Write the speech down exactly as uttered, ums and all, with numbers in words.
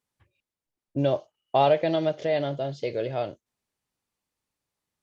No arkena mä treenaan tanssia kyllä ihan